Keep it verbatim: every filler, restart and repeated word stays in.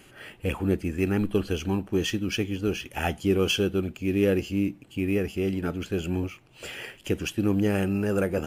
Έχουνε τη δύναμη των θεσμών που εσύ τους έχεις δώσει. Ακύρωσέ τον, κυρίαρχη, κυρίαρχε Έλληνα, τους θεσμούς και τους στείλω μια ενέδρα